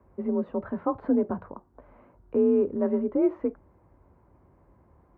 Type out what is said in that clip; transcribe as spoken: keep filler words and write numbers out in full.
Les émotions très fortes, ce n'est pas toi. Et la vérité, c'est que